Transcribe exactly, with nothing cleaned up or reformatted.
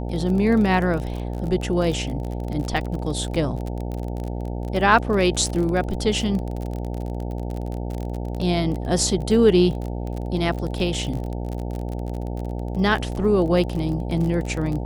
is a mere matter of habituation and technical skill. It operates through repetition and assiduity in application, not through awakening and nurturing